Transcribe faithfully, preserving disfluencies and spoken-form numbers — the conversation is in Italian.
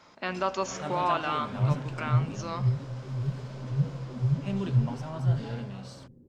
È andato a scuola dopo pranzo. 해물이 금방 상하잖아, 여름에.